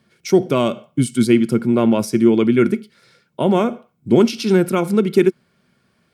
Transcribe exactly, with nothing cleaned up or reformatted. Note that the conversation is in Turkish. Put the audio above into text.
çok daha üst düzey bir takımdan bahsediyor olabilirdik. Ama Doncic'in etrafında bir kere